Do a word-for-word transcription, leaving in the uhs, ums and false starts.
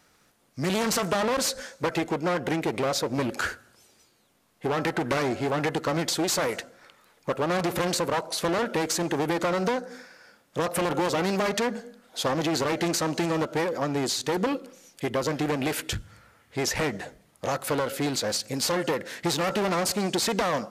Millions of dollars, but he could not drink a glass of milk. He wanted to die. He wanted to commit suicide. But one of the friends of Rockefeller takes him to Vivekananda. Rockefeller goes uninvited. Swamiji is writing something on the on his table. He doesn't even lift his head. Rockefeller feels as insulted. He's not even asking him to sit down.